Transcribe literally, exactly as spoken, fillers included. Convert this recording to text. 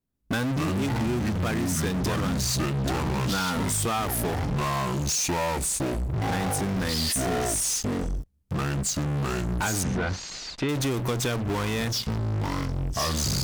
na ndị egwuregwu Paris Saint-Germain na nso afọ nineteen ninety. Azịza: J J Okocha bụ onye